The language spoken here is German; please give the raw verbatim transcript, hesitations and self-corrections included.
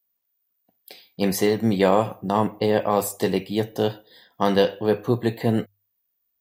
Im selben Jahr nahm er als Delegierter an der Republican